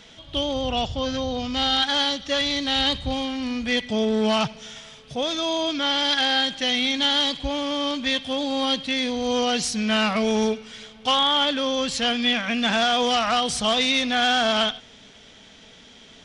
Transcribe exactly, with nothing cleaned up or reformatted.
الطور خذوا ما آتيناكم بقوة خذوا ما آتيناكم بقوة واسمعوا قالوا سمعنا وعصينا